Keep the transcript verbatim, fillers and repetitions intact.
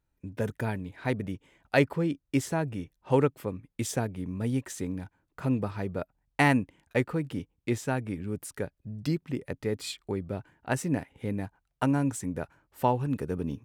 ꯗꯔꯀꯥꯔꯅꯤ ꯍꯥꯏꯕꯗꯤ ꯑꯩꯈꯣꯏ ꯏꯁꯥꯒꯤ ꯍꯧꯔꯛꯐꯝ ꯏꯁꯥꯒꯤ ꯃꯌꯦꯛ ꯁꯦꯡꯅ ꯈꯪꯕ ꯍꯥꯏꯕ ꯑꯦꯟ ꯑꯩꯈꯣꯏꯒꯤ ꯏꯁꯥꯒꯤ ꯔꯨꯠꯁꯀ ꯗꯤꯞꯂꯤ ꯑꯦꯇꯦꯆ ꯑꯣꯏꯕ ꯑꯁꯤꯅ ꯍꯦꯟꯅ ꯑꯉꯥꯡꯁꯤꯡꯗ ꯐꯥꯎꯍꯟꯒꯗꯕꯅꯤ꯫